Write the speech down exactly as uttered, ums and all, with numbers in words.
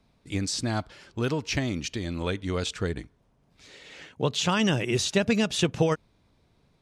In Snap, little changed in late U S trading. Well, China is stepping up support.